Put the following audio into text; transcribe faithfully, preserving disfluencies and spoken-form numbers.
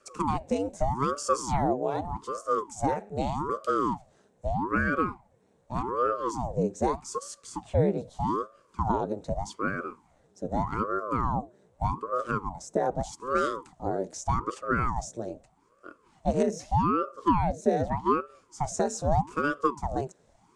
Connecting to Nexus zero one, which is the exact name we gave the U R L. And we're using the exact security key to log into this room. So that I will know that we have an established link or established around this link. Because here, here it says right here, successfully connected to links.